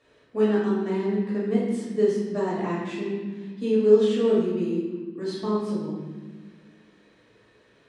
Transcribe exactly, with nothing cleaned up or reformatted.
When a man commits this bad action, he will surely be responsible.